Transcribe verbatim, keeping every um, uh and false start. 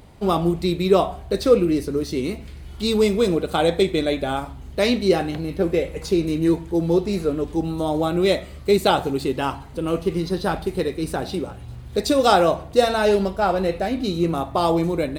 မှာမူတည်ပြီးတော့တချို့လူတွေဆိုလို့ရှိရင်ပြည်ဝင်ခွင့်ကိုတခါတည်းပိတ်ပင်လိုက်တာတိုင်းပြည်ကနေနှင်ထုတ်တဲ့အခြေအနေမျိုးကိုမိုးတီးစုံတို့ကိုမောင်ဝမ်တို့ရဲ့ကိစ္စဆိုလို့ရှိရင်ဒါကျွန်တော်တို့ထင်ထင်ရှားရှားဖြစ်ခဲ့တဲ့ကိစ္စရှိပါတယ်တချို့ကတော့ပြန်လာရုံမကဘဲနဲ့တိုင်းပြည်ရေးမှာပါဝင်မှုတွေ